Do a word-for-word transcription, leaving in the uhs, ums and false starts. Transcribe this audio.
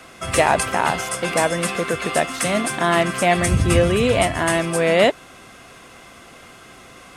Gabcast, a Gabber newspaper production. I'm Cameron Healy, and I'm with...